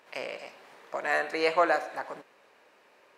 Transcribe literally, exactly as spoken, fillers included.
eh, poner en riesgo la, la